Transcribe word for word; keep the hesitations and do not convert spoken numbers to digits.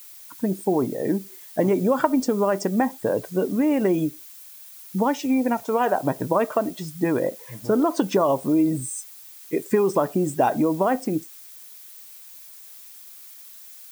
happening for you, and yet you're having to write a method that really, why should you even have to write that method? Why can't it just do it? Mm-hmm. So a lot of Java is, it feels like is that you're writing